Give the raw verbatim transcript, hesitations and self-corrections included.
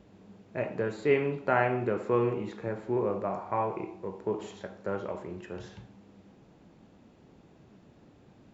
at the same time the firm is careful about how it approach sectors of interest